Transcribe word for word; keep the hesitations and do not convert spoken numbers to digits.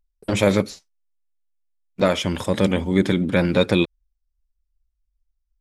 أنا مش عايز أبدأ عشان خاطر هوية البراندات اللي